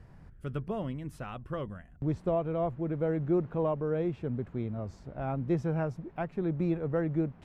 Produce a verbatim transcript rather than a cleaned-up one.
for the Boeing and Saab program. We started off with a very good collaboration between us, and this has actually been a very good